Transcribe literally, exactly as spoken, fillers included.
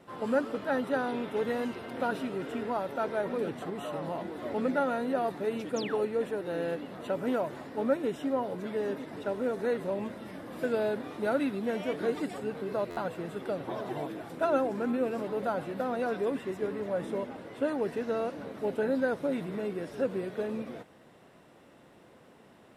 我们不但像昨天大溪谷计划大概会有雏形哈，我们当然要培育更多优秀的小朋友，我们也希望我们的小朋友可以从这个苗栗里面就可以一直读到大学是更好的哈。当然我们没有那么多大学，当然要留学就另外说。所以我觉得我昨天在会议里面也特别跟